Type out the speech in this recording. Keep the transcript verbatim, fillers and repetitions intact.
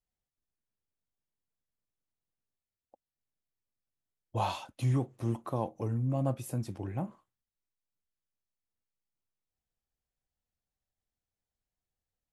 와, 뉴욕 물가 얼마나 비싼지 몰라?